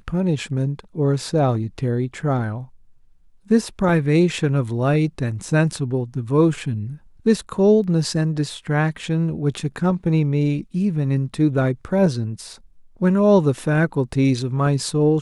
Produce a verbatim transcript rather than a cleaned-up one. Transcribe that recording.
punishment or a salutary trial. This privation of light and sensible devotion, this coldness and distraction which accompany me even into thy presence, when all the faculties of my soul